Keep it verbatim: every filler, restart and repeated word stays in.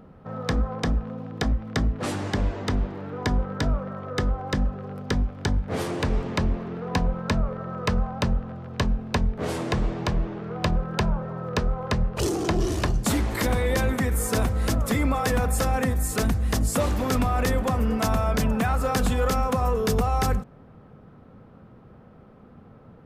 Царица, сок мой Марихуана меня зачаровала.